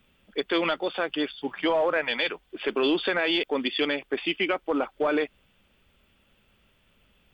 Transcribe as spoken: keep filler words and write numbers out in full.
Esto es una cosa que surgió ahora en enero. Se producen ahí condiciones específicas por las cuales